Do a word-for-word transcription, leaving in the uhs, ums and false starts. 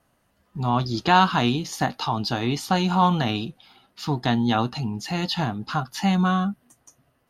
我依家喺石塘咀西康里，附近有停車場泊車嗎